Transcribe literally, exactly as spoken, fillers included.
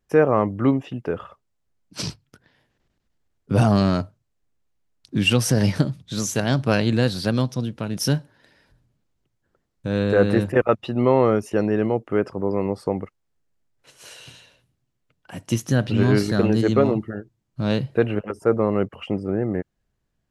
Sert un Bloom filter. Ben, j'en sais rien. J'en sais rien. Pareil, là, j'ai jamais entendu parler de ça. C'est à Euh, tester rapidement euh, si un élément peut être dans un ensemble. à tester rapidement, Je, je c'est un connaissais pas non élément. plus. Ouais. Peut-être je verrai ça dans les prochaines années, mais